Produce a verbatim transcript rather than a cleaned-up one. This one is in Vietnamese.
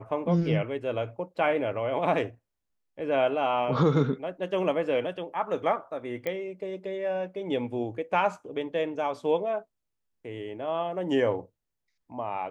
không có Ừ. kiểu bây giờ là cốt chay nữa rồi ông ơi. Bây giờ là nói nói chung là bây giờ nói chung áp lực lắm, tại vì cái cái cái ờ, cái nhiệm vụ, cái task ở bên trên giao xuống á thì nó nó nhiều, mà